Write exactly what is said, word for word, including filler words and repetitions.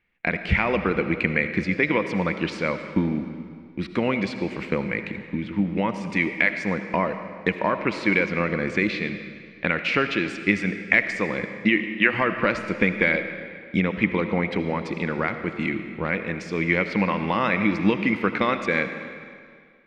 at a caliber that we can make. Because you think about someone like yourself who who's going to school for filmmaking, who's, who wants to do excellent art. If our pursuit as an organization and our churches isn't excellent, you're, you're hard-pressed to think that, you know, people are going to want to interact with you, right? And so you have someone online who's looking for content,